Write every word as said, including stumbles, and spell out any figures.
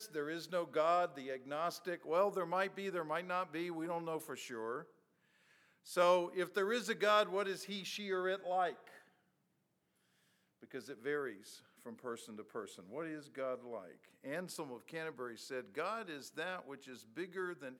there is no God, the agnostic. Well, there might be, there might not be. We don't know for sure. So if there is a God, what is he, she, or it like? Because it varies from person to person. What is God like? Anselm of Canterbury said, God is that which is bigger than